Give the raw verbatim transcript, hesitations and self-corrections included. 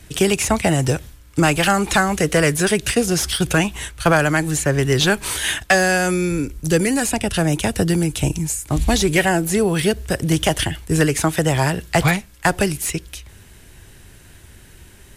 Élections Canada. Ma grande-tante était la directrice de scrutin, probablement que vous le savez déjà, euh, de dix-neuf cent quatre-vingt-quatre à deux mille quinze. Donc, moi, j'ai grandi au rythme des quatre ans des élections fédérales, à, ouais. à politique.